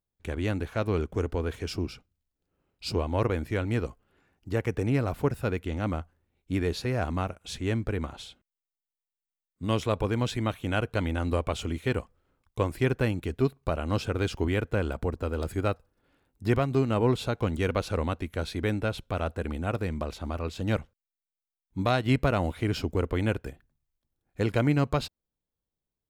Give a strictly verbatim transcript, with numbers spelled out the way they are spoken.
que habían dejado el cuerpo de Jesús. Su amor venció al miedo, ya que tenía la fuerza de quien ama y desea amar siempre más. Nos la podemos imaginar caminando a paso ligero, con cierta inquietud para no ser descubierta en la puerta de la ciudad, llevando una bolsa con hierbas aromáticas y vendas para terminar de embalsamar al Señor. Va allí para ungir su cuerpo inerte. El camino pasa